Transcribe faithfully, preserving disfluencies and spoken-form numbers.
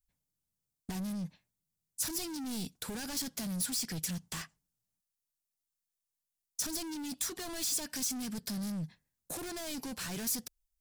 나는 선생님이 돌아가셨다는 소식을 들었다. 선생님이 투병을 시작하신 해부터는 코로나십구 바이러스